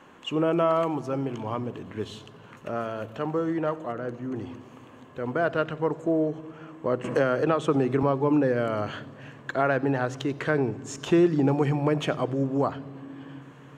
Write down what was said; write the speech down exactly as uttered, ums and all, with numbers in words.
Sunana Muzammil Muhammad Idris. Uh, tambayoyi na kwara biyu ne. Tambaya ta ta farko, wato uh, ina so mai girma gwamna ya ƙara mini haske kan skeli na muhimmancin abubuwa